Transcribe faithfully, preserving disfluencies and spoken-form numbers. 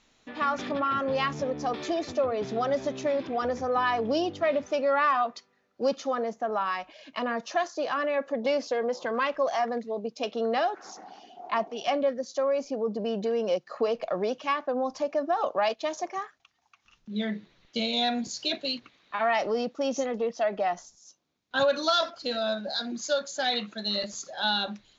Pals, come on. We asked them to tell two stories. One is the truth, one is a lie. We try to figure out which one is the lie. And our trusty on-air producer, Mister Michael Evans, will be taking notes. At the end of the stories, he will be doing a quick recap, and we'll take a vote. Right, Jessica? You're damn Skippy. All right. Will you please introduce our guests? I would love to. I'm, I'm so excited for this. Um,